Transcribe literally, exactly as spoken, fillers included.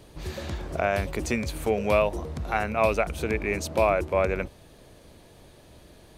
and continued to perform well, and I was absolutely inspired by the Olympics.